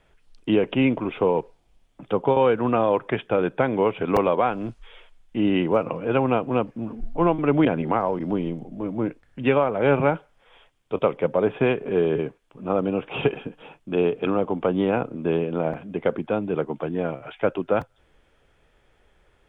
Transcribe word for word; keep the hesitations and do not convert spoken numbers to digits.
y aquí incluso tocó en una orquesta de tangos, el Lola Band, y bueno, era una, una, un hombre muy animado y muy, muy, muy... Llegó a la guerra, total, que aparece eh, nada menos que de, en una compañía de, la, de capitán de la compañía Askatuta,